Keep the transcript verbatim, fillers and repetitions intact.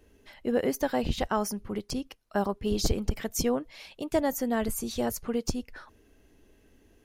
Über österreichische Außenpolitik, europäische Integration, internationale Sicherheitspolitik